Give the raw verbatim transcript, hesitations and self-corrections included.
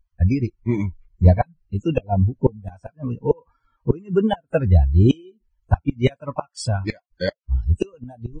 diri, hmm. ya kan? Itu dalam hukum dasarnya. Oh, oh ini benar terjadi, tapi dia terpaksa. Ya, ya. Nah, itu nah, di